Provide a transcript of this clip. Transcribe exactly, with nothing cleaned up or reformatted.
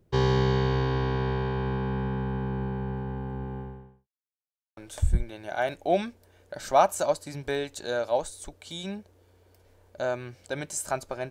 Und fügen den hier ein, um das Schwarze aus diesem Bild äh, rauszukien, ähm, damit es transparent